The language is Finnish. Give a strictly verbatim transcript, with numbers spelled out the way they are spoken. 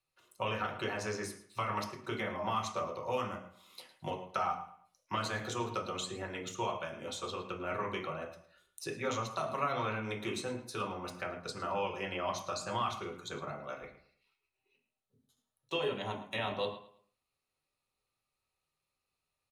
Olihan, kyllähän se siis varmasti kykenevä maastoauto on, mutta mä olisin ehkä suhtautunut siihen niin kuin suopeen, jos olisi ollut tämmöinen Rubicon, että se, jos ostaa Wranglerin, niin kyllä sen silloin mun mielestä kannattaisi mennä all in ja ostaa se maastokykyisen Wrangleri. Toi on ihan, ihan totta.